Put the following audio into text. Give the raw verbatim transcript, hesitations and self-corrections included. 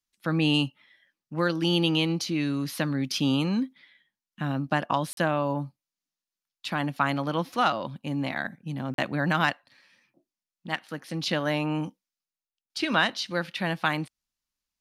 for me, we're leaning into some routine, um, but also trying to find a little flow in there, you know, that we're not Netflix and chilling too much. We're trying to find